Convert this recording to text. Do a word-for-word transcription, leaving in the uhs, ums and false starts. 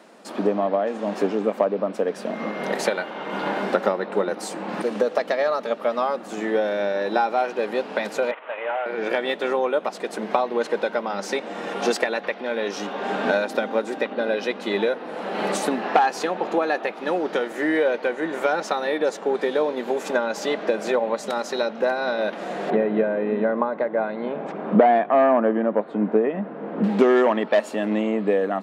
puis des mauvaises, donc c'est juste de faire des bonnes sélections. Excellent. D'accord avec toi là-dessus. De ta carrière d'entrepreneur, du euh, lavage de vitres, peinture extérieure, je reviens toujours là parce que tu me parles d'où est-ce que tu as commencé jusqu'à la technologie. Euh, c'est un produit technologique qui est là. C'est une passion pour toi la techno ou tu as vu, euh, t'as vu le vent s'en aller de ce côté-là au niveau financier puis tu as dit on va se lancer là-dedans, il euh, y, y, y a un manque à gagner? Ben un, on a vu une opportunité. Deux, on est passionné de l'entreprise.